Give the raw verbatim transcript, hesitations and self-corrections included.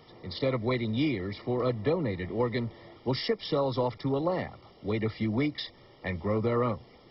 Instead of waiting years for a donated organ, we'll ship cells off to a lab, wait a few weeks, and grow their own.